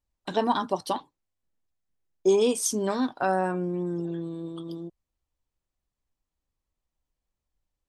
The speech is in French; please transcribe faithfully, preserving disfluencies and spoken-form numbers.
vraiment important. Et sinon, euh,